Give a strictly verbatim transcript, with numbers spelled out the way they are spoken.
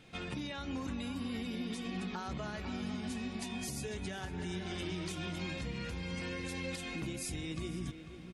yang murni, abadi, sejati. Di sini